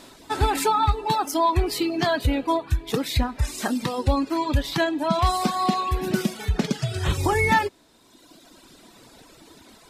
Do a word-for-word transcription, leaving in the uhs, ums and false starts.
和双过纵情的结果，就像残破光秃的山头。